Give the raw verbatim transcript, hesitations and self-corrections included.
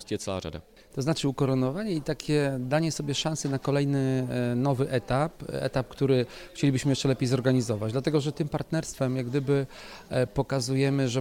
jest cała řada. To znaczy ukoronowanie i takie danie sobie szansy na kolejny nowy etap, etap, który chcielibyśmy jeszcze lepiej zorganizować, dlatego że tym partnerstwem jak gdyby pokazujemy, że